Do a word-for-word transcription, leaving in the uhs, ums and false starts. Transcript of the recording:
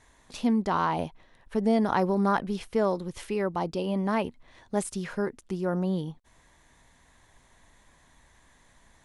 Let him die, for then I will not be filled with fear by day and night, lest he hurt thee or me.